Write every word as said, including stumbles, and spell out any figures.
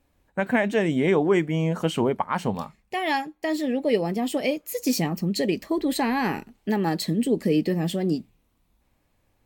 那看来这里也有卫兵和守卫把守嘛。当然，但是如果有玩家说哎，自己想要从这里偷渡上岸，那么城主可以对他说，你